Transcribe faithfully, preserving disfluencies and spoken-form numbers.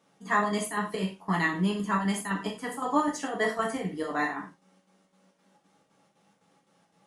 نمیتوانستم فکر کنم، نمیتوانستم اتفاقات را به خاطر بیاورم.